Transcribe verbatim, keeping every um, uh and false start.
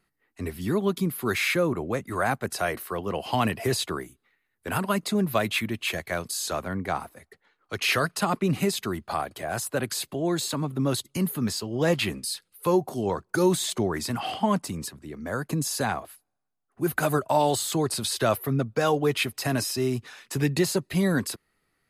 And if you're looking for a show to whet your appetite for a little haunted history, then I'd like to invite you to check out Southern Gothic, a chart-topping history podcast that explores some of the most infamous legends, folklore, ghost stories, and hauntings of the American South. We've covered all sorts of stuff from the Bell Witch of Tennessee to the disappearance